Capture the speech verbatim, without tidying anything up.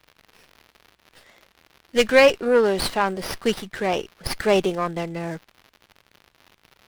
The great rulers found the squeaky grate was grating on their nerve.